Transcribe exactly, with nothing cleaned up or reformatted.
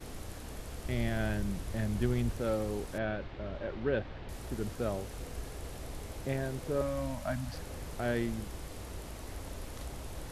and and doing so at uh, at risk to themselves. And so I'm I